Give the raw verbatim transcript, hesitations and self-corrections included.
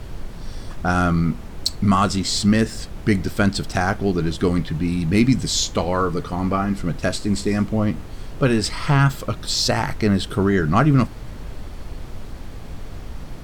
Um, Mozzie Smith, big defensive tackle that is going to be maybe the star of the combine from a testing standpoint, but is half a sack in his career, not even a